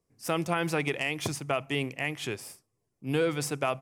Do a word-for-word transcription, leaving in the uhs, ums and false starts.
Sometimes I get anxious about being anxious, nervous about